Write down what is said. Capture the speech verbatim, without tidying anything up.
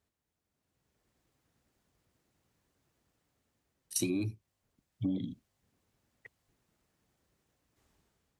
Sim. E